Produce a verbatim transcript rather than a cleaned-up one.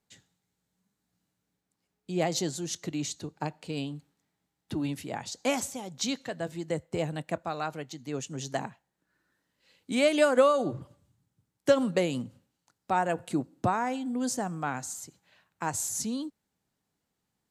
e a Jesus Cristo a quem tu enviaste. Essa é a dica da vida eterna que a palavra de Deus nos dá. E ele orou também para que o Pai nos amasse, assim